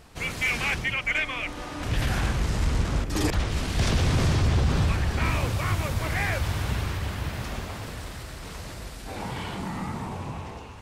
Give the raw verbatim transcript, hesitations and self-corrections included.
¡Un tiro más y lo tenemos! ¡Marchaos! ¡Vamos, corred!